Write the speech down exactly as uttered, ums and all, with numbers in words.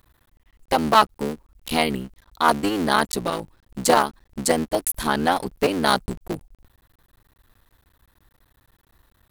ਤੰਬਾਕੂ, ਖੈਣੀ ਆਦਿ ਨਾ ਚਬਾਓ ਜਾਂ ਜਨਤਕ ਸਥਾਨਾਂ ਉੱਤੇ ਨਾ ਥੁੱਕੋ।